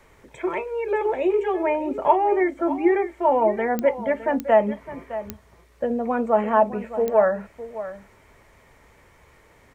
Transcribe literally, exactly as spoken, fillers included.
Tiny little angel wings. Oh, they're so beautiful. They're a bit different than than the ones I had before.